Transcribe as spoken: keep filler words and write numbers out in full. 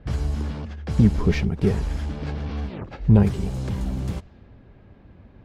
You push him again. ninety.